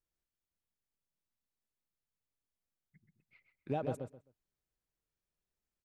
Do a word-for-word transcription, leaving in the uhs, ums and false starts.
لا بس